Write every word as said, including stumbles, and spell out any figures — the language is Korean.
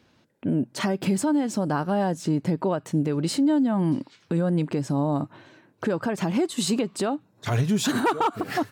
음, 잘 개선해서 나가야지 될 것 같은데 우리 신현영 의원님께서 그 역할을 잘 해주시겠죠? 잘 해주시겠죠.